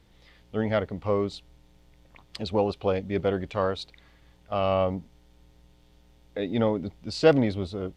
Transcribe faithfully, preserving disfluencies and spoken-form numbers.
learning how to compose as well as play, be a better guitarist. Um, you know, the, the seventies was a